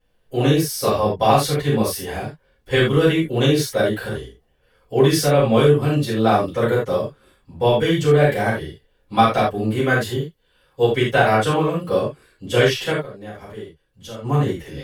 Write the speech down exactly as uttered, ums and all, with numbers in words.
ଉଣେଇଶ ଶହ ବାଷଠି ମସିହା ଫେବୃଆରୀ ଉଣେଇଶ ତାରିଖରେ ଓଡ଼ିଶାର ମୟୂରଭଞ୍ଜ ଜିଲ୍ଲା ଅନ୍ତର୍ଗତ ବବେଇଯୋଡା ଗାଁରେ ମାତା ପୁଙ୍ଗି ମାଝୀ ଓ ପିତା ରାଜମଲଙ୍କ ଜ୍ୟେଷ୍ଠ କନ୍ୟା ଭାବେ ଜନ୍ମ ନେଇଥିଲେ ।